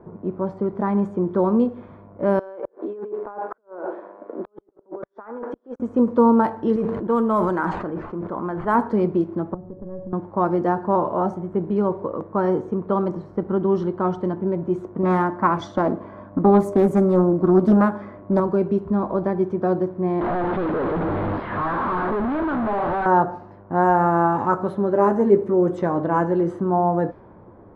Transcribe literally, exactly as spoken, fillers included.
i postaju trajni simptomi ili pak dođe do pogoršanja tih simptoma ili do novonastalih simptoma. Zato je bitno posle preleženog kovida, ako osjetite bilo koje simptome da su se produžili, kao što je na primjer dispneja, kašalj, bol, stezanje u grudima, mnogo je bitno odraditi dodatne preglede. Ako nemamo, ako smo odradili pluća, odradili smo